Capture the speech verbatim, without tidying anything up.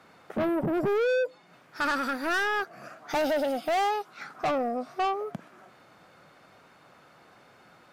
Hoo hoo hoo, ha ha ha, hey hey hey, ho ho.